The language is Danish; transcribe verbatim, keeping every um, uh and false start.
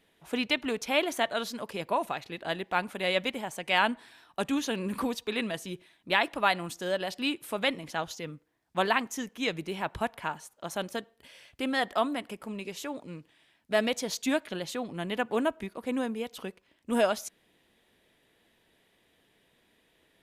Fordi det blev talesat, og der er sådan, okay, jeg går faktisk lidt, og er lidt bange for det, og jeg vil det her så gerne. Og du sådan kunne spille ind med at sige, jeg er ikke på vej nogen steder, lad os lige forventningsafstemme. Hvor lang tid giver vi det her podcast? Og sådan, så det med, at omvendt kan kommunikationen være med til at styrke relationen, og netop underbygge, okay, nu er jeg mere tryg. Nu har jeg også